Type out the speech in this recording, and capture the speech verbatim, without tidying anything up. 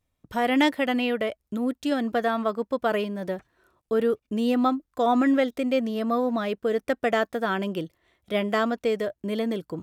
ഭരണഘടനയുടെ നൂറ്റിയൊൻപതാം വകുപ്പ് പറയുന്നത്, ഒരു നിയമം കോമൺവെൽത്തിൻ്റെ നിയമവുമായി പൊരുത്തപ്പെടാത്തതാണെങ്കിൽ രണ്ടാമത്തേത് നിലനിൽക്കും.